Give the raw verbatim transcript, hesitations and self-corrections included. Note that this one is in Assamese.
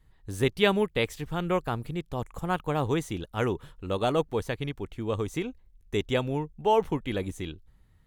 যেতিয়া মোৰ টেক্স ৰিফাণ্ডৰ কামখিনি তৎক্ষণাত কৰা হৈছিল আৰু লগালগ পইচাখিনি পঠিওৱা হৈছিল তেতিয়া মোৰ বৰ ফূৰ্তি লাগিছিল।